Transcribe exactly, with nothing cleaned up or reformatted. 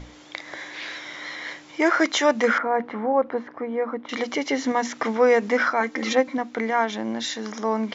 Я хочу отдыхать, в отпуск уехать, улететь из Москвы, отдыхать, лежать на пляже, на шезлонге.